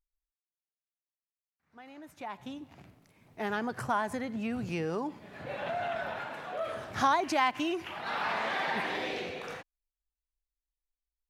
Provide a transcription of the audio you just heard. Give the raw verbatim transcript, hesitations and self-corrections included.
My name is Jackie, and I'm a closeted U U. Hi, Jackie. Hi, Jackie.